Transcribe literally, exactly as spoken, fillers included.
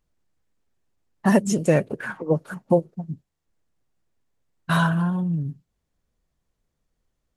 아, 진짜요? 그거, 뭐, 아,